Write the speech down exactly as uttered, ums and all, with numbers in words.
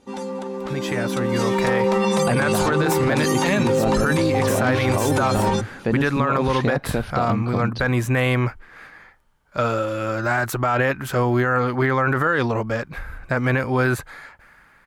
I think she asked, are you okay? And that's where this minute ends. Pretty exciting stuff. We did learn a little bit. Um, we learned Benny's name. Uh, that's about it. So we are, we learned a very little bit. That minute was